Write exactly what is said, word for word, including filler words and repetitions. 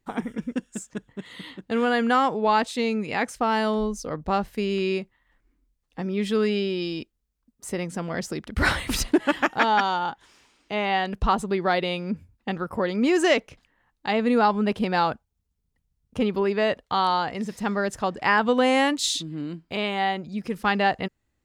songs. And when I'm not watching The X-Files or Buffy, I'm usually sitting somewhere sleep deprived uh, and possibly writing and recording music. I have a new album that came out. Can you believe it? Uh, in September, it's called Avalanche. Mm-hmm. And you can find out in